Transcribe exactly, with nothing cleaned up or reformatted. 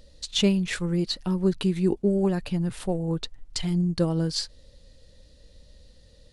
exchange for it, I will give you all I can afford, ten dollars.